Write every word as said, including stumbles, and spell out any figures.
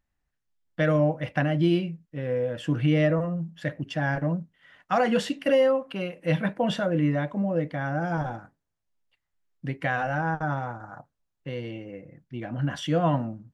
pero están allí, eh, surgieron, se escucharon. Ahora, yo sí creo que es responsabilidad como de cada, de cada, eh, digamos, nación,